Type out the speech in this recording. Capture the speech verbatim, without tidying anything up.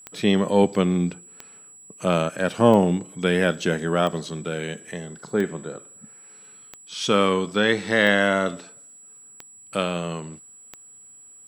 team opened uh, at home. They had Jackie Robinson Day, and Cleveland did. So they had um,